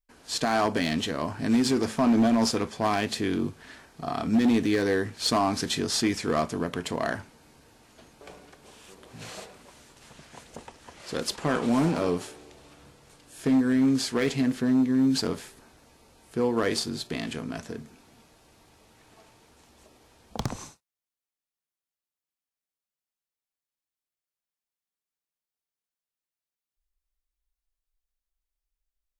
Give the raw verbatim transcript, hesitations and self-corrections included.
style banjo, and these are the fundamentals that apply to uh, many of the other songs that you'll see throughout the repertoire. So that's part one of fingerings, right-hand fingerings of Phil Rice's banjo method.